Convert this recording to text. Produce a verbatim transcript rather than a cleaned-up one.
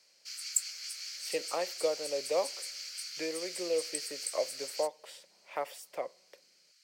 Since I've gotten a dog, the regular visits of the fox have stopped.